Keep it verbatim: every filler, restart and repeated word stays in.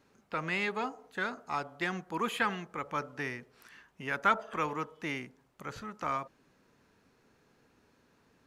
तमेव च आद्यं पुरुषं प्रपद्ये यतः प्रवृत्ति प्रसृता